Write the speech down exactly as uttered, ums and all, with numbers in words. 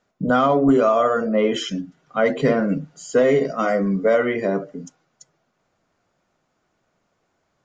Now we are a nation. I can say I'm very happy.